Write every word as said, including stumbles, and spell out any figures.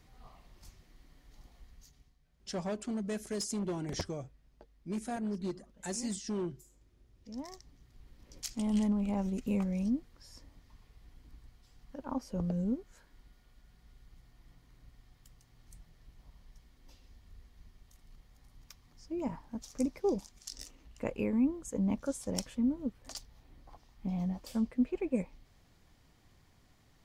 چهاتون رو بفرستین دانشگاه. میفرمودید عزیز جون. Yeah. And then we have the earrings that also move. So yeah, that's pretty cool. Got earrings and necklace that actually move. And that's from Computer Gear.